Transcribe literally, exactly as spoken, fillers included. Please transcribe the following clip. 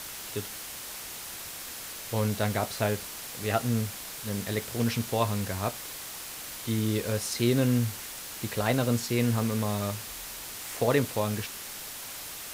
Und dann gab es halt, wir hatten einen elektronischen Vorhang gehabt. Die äh, Szenen, die kleineren Szenen haben immer vor dem Vorhang gespielt.